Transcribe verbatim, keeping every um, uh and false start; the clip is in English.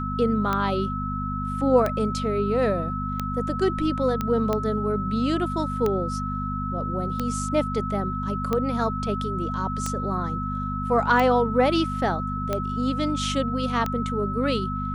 in my four intérieur that the good people at Wimbledon were beautiful fools, but when he sniffed at them, I couldn't help taking the opposite line, for I already felt that even should we happen to agree,